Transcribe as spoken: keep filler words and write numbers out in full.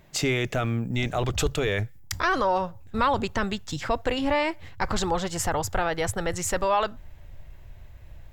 Či je tam, nie, alebo čo to je? Áno, malo by tam byť ticho pri hre, akože môžete sa rozprávať jasne medzi sebou, ale